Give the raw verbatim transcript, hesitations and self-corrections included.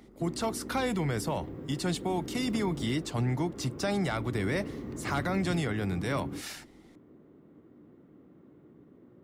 고척 스카이돔에서 이천십오 케이비오기 전국 직장인 야구대회 사 강전이 열렸는데요.